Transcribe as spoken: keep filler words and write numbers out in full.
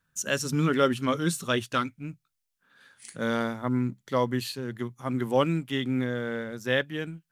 Als Erstes müssen wir, glaube ich, mal Österreich danken. Äh, haben, glaube ich, äh, ge haben gewonnen gegen, äh, Serbien.